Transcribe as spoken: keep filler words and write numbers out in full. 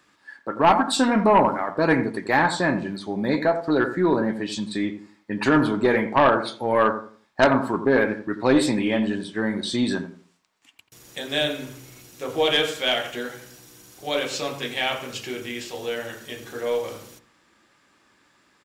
But Robertson and Bowen are betting that the gas engines will make up for their fuel inefficiency in terms of getting parts or, heaven forbid, replacing the engines during the season. And then the what-if factor. What if something happens to a diesel there in Cordova?